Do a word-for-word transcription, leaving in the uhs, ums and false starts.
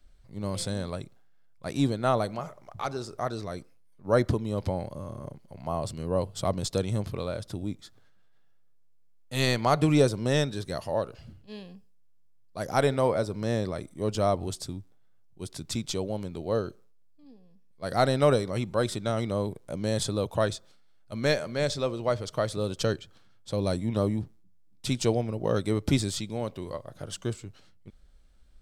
You know what I'm saying? Like, like even now, like my, I just, I just like Ray put me up on um, on Miles Monroe, so I've been studying him for the last two weeks. And my duty as a man just got harder. Mm. Like I didn't know as a man, like your job was to, was to teach your woman the word. Mm. Like I didn't know that. Like he breaks it down. You know, a man should love Christ. A man, a man should love his wife as Christ loved the church. So like you know, you teach your woman the word, give her peace as she going through. I got a scripture.